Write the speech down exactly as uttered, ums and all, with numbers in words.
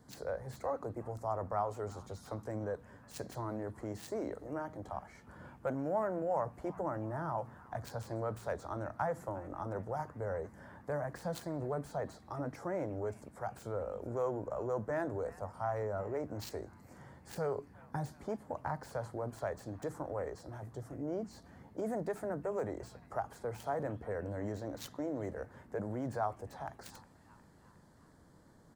Uh, historically, people thought of browsers as just something that sits on your P C or your Macintosh. But more and more, people are now accessing websites on their iPhone, on their BlackBerry. They're accessing the websites on a train with perhaps a low, a low bandwidth or high uh, latency. So as people access websites in different ways and have different needs, even different abilities, perhaps they're sight impaired and they're using a screen reader that reads out the text.